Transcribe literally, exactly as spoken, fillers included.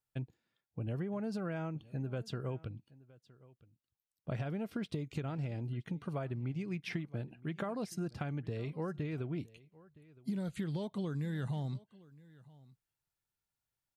when everyone is around and the vets are open. By having a first aid kit on hand, you can provide immediately treatment regardless of the time of day or day of the week. You know, if you're local or near your home,